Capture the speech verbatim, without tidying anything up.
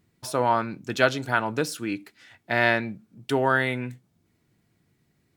also on the judging panel this week, and during